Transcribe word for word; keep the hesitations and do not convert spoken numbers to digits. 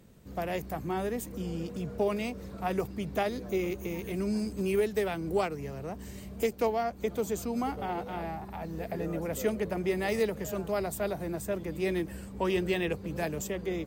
para estas madres y, y pone al hospital eh, eh, en un nivel de vanguardia, ¿verdad? Esto va, esto se suma a, a, a, la, a la inauguración que también hay de los que son todas las salas de nacer que tienen hoy en día en el hospital, o sea que